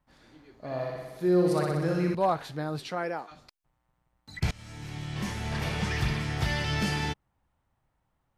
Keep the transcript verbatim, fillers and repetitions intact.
Uh, feels like a million bucks, man. Let's try it out.